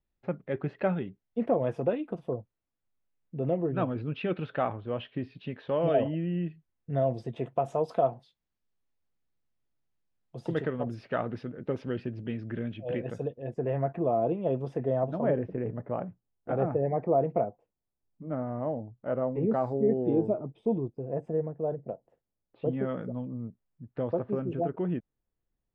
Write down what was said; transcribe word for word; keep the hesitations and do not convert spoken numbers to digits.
Sabe, é com esse carro aí. Então, essa daí que eu tô falando. Da Não, Lamborghini. mas não tinha outros carros. Eu acho que você tinha que só Não, ir. não, você tinha que passar os carros. Você Como é tinha que que era o nome passar. desse carro, desse, dessa Mercedes-Benz grande e É, preta? essa, essa daí é McLaren, aí você ganhava só Não era esse aí, McLaren. era essa Ah, daí é McLaren prata. não. Era um Tenho certeza carro. absoluta. Essa daí é McLaren prata. Pode Tinha. pesquisar. Não, então você Pode tá falando de outra pesquisar. corrida.